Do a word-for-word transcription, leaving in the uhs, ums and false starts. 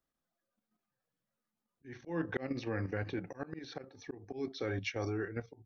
Before guns were invented, armies had to throw bullets at each other, and if a